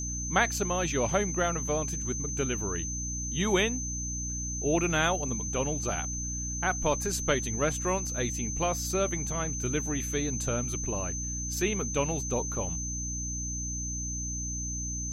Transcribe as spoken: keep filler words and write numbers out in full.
Maximise your home ground advantage with McDelivery. You in? Order now on the McDonald's app. At participating restaurants, eighteen plus, serving times, delivery fee and terms apply. See mcdonalds dot com.